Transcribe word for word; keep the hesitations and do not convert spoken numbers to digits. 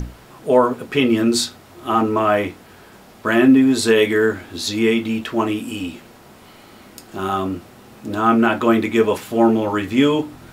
or opinions on my brand new Zager Z A D twenty E. Um, now I'm not going to give a formal review